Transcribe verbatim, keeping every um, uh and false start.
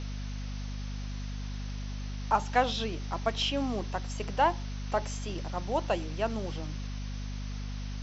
А скажи, а почему так всегда такси работаю я нужен